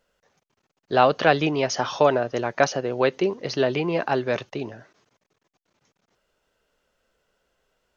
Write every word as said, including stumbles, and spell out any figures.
La otra línea sajona de la casa de Wettin es la línea albertina.